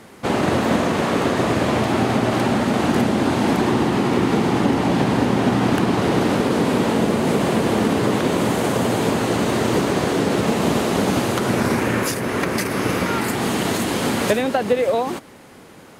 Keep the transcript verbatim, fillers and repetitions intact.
Kani yung tadiri oh.